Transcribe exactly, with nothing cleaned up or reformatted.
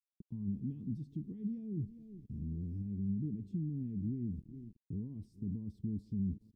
on Mountain District Radio, and we're having a bit of a chinwag with Ross the Boss Wilson